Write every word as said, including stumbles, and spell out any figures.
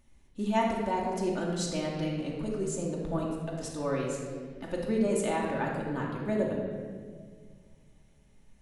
He had the faculty of understanding and quickly seeing the point of the stories, and for three days after I could not get rid of him.